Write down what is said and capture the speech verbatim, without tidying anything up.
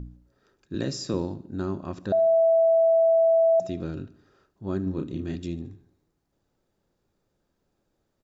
Less so now after the festival, one would imagine.